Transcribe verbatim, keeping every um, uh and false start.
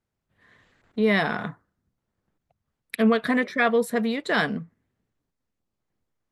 Yeah. And what kind of travels have you done?